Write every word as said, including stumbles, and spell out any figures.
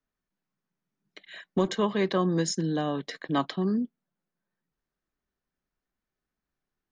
Motorräder müssen laut knattern.